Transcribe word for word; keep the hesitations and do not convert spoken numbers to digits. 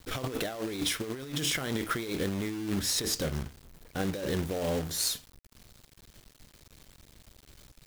public outreach, we're really just trying to create a new system, and that involves